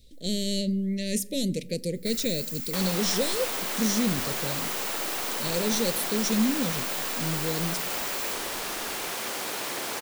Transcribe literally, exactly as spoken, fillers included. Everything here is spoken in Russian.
э, эспандер, который качает, вот он его сжал, пружина такая, а разжаться-то уже не может.